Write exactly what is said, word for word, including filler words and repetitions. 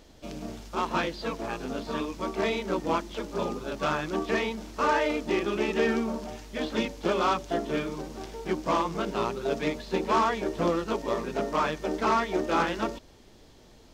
A high silk hat and a silver cane, a watch of gold with a diamond chain. Hi, diddly-doo, you sleep till after two. You promenade with a big cigar, you tour the world in a private car, you dine up